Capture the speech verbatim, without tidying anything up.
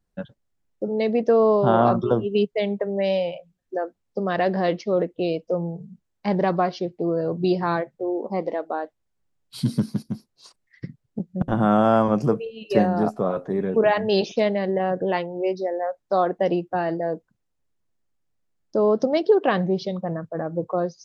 तुमने भी तो हाँ मतलब। अभी रिसेंट में मतलब तुम्हारा घर छोड़ के तुम हैदराबाद शिफ्ट हुए हो, बिहार टू हैदराबाद। हाँ मतलब भी अ, चेंजेस तो आते ही रहते पूरा हैं। नेशन अलग, लैंग्वेज अलग, तौर तरीका अलग। तो तुम्हें क्यों ट्रांजिशन करना पड़ा? बिकॉज